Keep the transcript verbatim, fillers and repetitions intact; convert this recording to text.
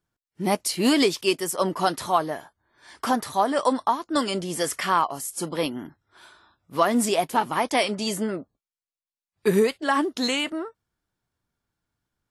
Natürlich geht es um Kontrolle. Kontrolle, um Ordnung in dieses Chaos zu bringen. Wollen Sie etwa weiter in diesem Ödland leben?